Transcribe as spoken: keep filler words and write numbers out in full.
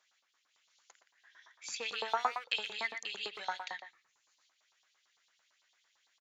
сериал элен и ребята